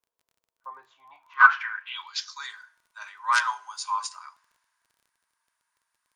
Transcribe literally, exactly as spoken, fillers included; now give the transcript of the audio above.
From its unique gesture, it was clear that a rhino was hostile.